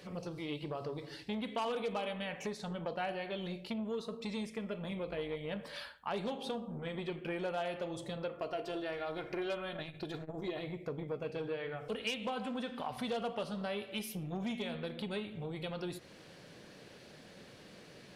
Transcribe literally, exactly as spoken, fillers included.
मतलब कि एक ही बात होगी। इनकी पावर के बारे में एटलीस्ट हमें बताया जाएगा, लेकिन वो सब चीजें इसके अंदर नहीं बताई गई हैं। I hope so, may be जब ट्रेलर आए तब उसके अंदर पता चल जाएगा, अगर ट्रेलर में नहीं तो जब मूवी आएगी तभी पता चल जाएगा। और एक बात जो मुझे काफी ज्यादा पसंद आई इस मूवी के अंदर कि भाई मूवी के मतलब इस